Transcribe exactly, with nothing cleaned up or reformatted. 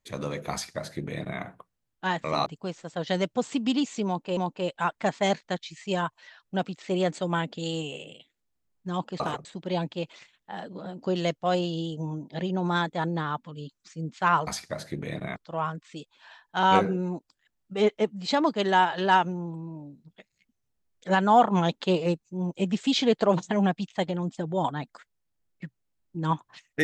cioè dove caschi, caschi bene, ecco. Eh, Tra l'altro, senti, questo sta succedendo. È possibilissimo che, che a Caserta ci sia una pizzeria, insomma, che, no, che fa, superi anche eh, quelle poi mh, rinomate a Napoli, senz'altro, caschi, caschi bene. anzi. Eh, Um, beh, eh, diciamo che la, la, mh, la norma è che è, mh, è difficile trovare una pizza che non sia buona, ecco. No?